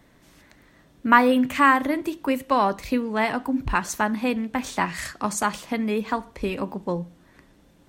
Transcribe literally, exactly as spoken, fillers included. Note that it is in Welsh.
Mae ein car yn digwydd bod rhywle o gwmpas fan hyn bellach os all hynny helpu o gwbl.